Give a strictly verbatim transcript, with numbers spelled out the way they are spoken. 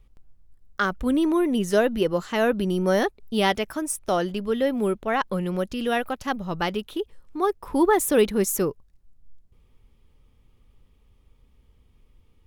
আপুনি মোৰ নিজৰ ব্যৱসায়ৰ বিনিময়ত ইয়াত এখন ষ্টল দিবলৈ মোৰ পৰা অনুমতি লোৱাৰ কথা ভবা দেখি মই খুব আচৰিত হৈছোঁ।